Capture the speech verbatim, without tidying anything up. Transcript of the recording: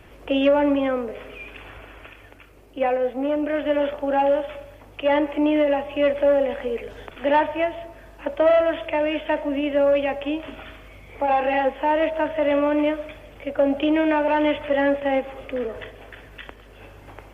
que llevan mi nombre, y a los miembros de los jurados que han tenido el acierto de elegirlos. Gracias a todos los que habéis acudido hoy aquí para realzar esta ceremonia que contiene una gran esperanza de futuro.